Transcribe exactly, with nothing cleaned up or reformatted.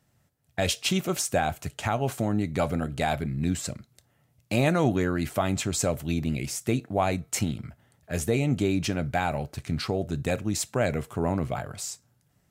As chief of staff to California Governor Gavin Newsom, Ann O'Leary finds herself leading a statewide team as they engage in a battle to control the deadly spread of coronavirus.